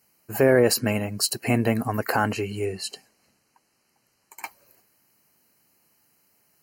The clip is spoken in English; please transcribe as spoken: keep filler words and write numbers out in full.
various meanings depending on the kanji used.